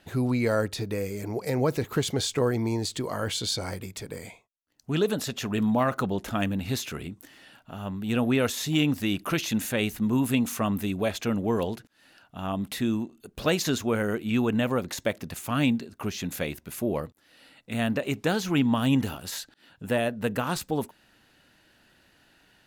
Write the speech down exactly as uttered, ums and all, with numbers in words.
who we are today and, and what the Christmas story means to our society today. We live in such a remarkable time in history. Um, you know, we are seeing the Christian faith moving from the Western world um, to places where you would never have expected to find the Christian faith before. And it does remind us that the gospel of